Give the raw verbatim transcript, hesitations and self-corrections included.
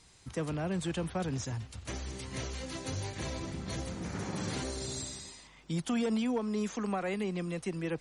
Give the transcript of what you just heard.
Itiavana renjoetra amin'ny farany izany. Itoy anio amin'ny folo maraina eny amin'ny anteny